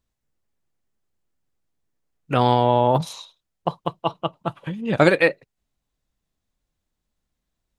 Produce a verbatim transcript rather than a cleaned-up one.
No. A ver, eh,